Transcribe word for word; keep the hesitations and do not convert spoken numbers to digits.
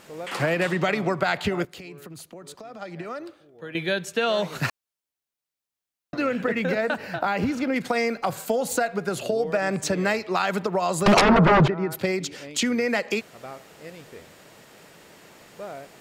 Hey, everybody, we're back here with Cade from Sports Club. How you doing? Pretty good still. Doing pretty good. Uh, he's going to be playing a full set with his whole band tonight live at the Roslyn on the Village Idiots page. Tune in at eight. About anything. But